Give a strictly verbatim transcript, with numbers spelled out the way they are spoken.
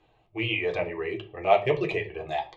We, at any rate, are not implicated in that.